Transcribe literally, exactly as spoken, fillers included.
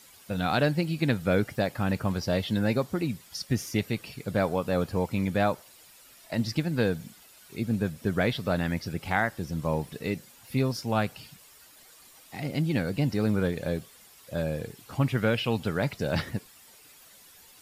I don't know. I don't think you can evoke that kind of conversation, and they got pretty specific about what they were talking about. And just given the, even the, the racial dynamics of the characters involved, it feels like, and, and you know, again, dealing with a, a, a controversial director,